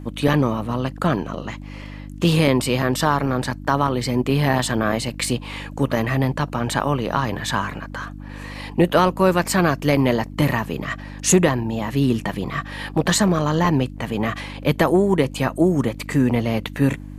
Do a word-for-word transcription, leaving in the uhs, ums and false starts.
mut janoavalle kannalle. Tihensi hän saarnansa tavallisen tiheäsanaiseksi, kuten hänen tapansa oli aina saarnata. Nyt alkoivat sanat lennellä terävinä, sydämiä viiltävinä, mutta samalla lämmittävinä, että uudet ja uudet kyyneleet pyrkivät